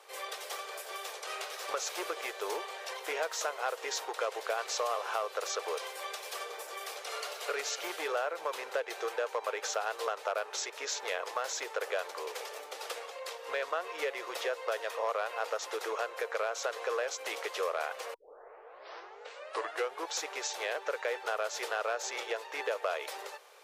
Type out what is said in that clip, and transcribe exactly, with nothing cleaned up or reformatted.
Meski begitu, pihak sang artis buka-bukaan soal hal tersebut. Rizky Bilar meminta ditunda pemeriksaan lantaran psikisnya masih terganggu. Memang ia dihujat banyak orang atas tuduhan kekerasan ke Lesti Kejora. Terganggu psikisnya terkait narasi-narasi yang tidak baik.